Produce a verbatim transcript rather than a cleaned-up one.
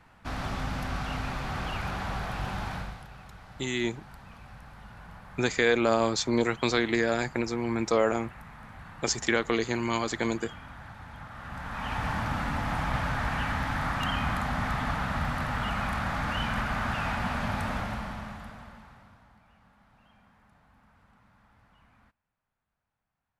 Y dejé de lado así, mis responsabilidades, que en ese momento eran asistir al colegio nomás, básicamente.